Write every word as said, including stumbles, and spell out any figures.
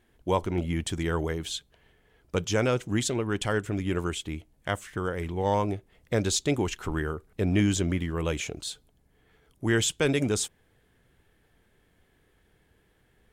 welcoming you to the airwaves. But Jenna recently retired from the university after a long and distinguished career in news and media relations. We are spending this